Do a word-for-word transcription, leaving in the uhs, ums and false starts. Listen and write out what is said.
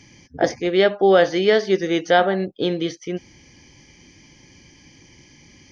Escrivia poesies i utilitzava indistintament